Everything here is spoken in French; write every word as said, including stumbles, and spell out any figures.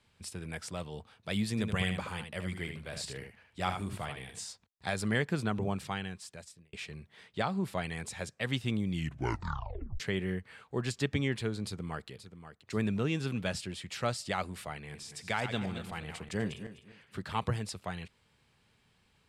to the next level by using the brand behind every great investor, Yahoo Finance. As America's number one finance destination, Yahoo Finance has everything you need, whether you're a trader or just dipping your toes into the market. Join the millions of investors who trust Yahoo Finance to guide them on their financial journey. For comprehensive financial